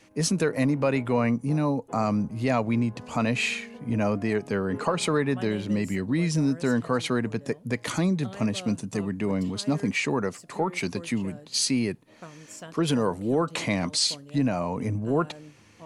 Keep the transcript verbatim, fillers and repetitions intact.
isn't there anybody going, you know, um, yeah, we need to punish, you know, they're, they're incarcerated. There's maybe a reason that they're incarcerated, but the, the kind of punishment that they were doing was nothing short of torture that you would see at prisoner of war camps, you know, in war